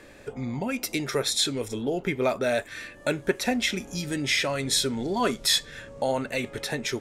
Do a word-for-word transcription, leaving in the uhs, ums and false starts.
that might interest some of the lore people out there and potentially even shine some light on a potential